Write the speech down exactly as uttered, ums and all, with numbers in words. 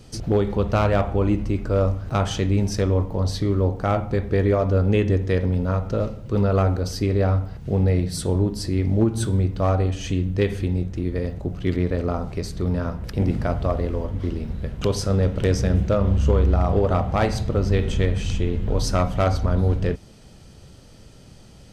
Boicotarea politică a ședințelor Consiliului Local pe perioadă nedeterminată până la găsirea unei soluții mulțumitoare și definitive cu privire la chestiunea indicatoarelor bilingve. O să ne prezentăm joi la ora paisprezece și o să aflați mai multe.